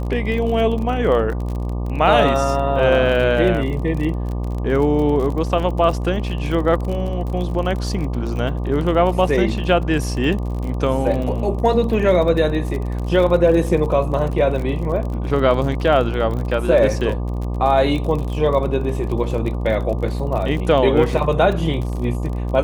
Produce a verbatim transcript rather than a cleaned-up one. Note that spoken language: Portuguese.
peguei um elo maior. Mas, ah, é... entendi, entendi. Eu, eu gostava bastante de jogar com, com os bonecos simples, né? Eu jogava bastante Sei. de A D C, então... Certo. Quando tu jogava de A D C? Tu jogava de A D C no caso na ranqueada mesmo, é? Jogava ranqueada, jogava ranqueada de A D C. Aí quando tu jogava de A D C, tu gostava de pegar qual personagem? Então, eu, eu gostava da Jinx, mas